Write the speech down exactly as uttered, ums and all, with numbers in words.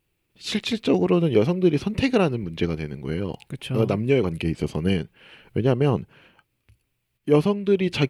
실질적으로는 여성들이 선택을 하는 문제가 되는 거예요. 그쵸. 남녀의 관계에 있어서는. 왜냐하면 여성들이 자,